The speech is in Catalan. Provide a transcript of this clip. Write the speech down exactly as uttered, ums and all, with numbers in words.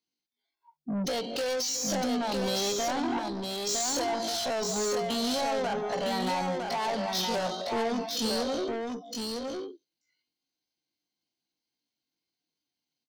D'aquesta manera s'afavoria l'aprenentatge útil